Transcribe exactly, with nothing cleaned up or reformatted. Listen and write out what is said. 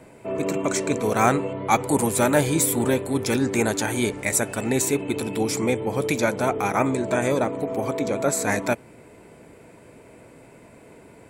पितृपक्ष के दौरान आपको रोजाना ही सूर्य को जल देना चाहिए। ऐसा करने से पितृदोष में बहुत ही ज़्यादा आराम मिलता है और आपको बहुत ही ज़्यादा सहायता